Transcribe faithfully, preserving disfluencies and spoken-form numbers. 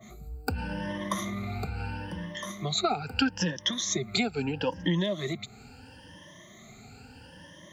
Bonsoir à toutes et à tous et bienvenue dans Une heure et des